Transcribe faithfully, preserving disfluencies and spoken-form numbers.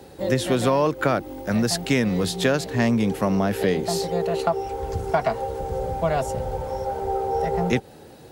This was all cut and the skin was just hanging from my face. It